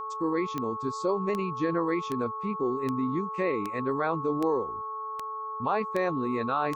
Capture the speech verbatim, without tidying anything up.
inspirational to so many generation of people in the U K and around the world. My family and I